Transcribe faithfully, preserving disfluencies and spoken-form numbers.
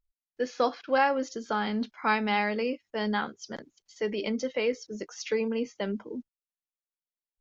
The software was designed primarily for announcements, so the interface was extremely simple.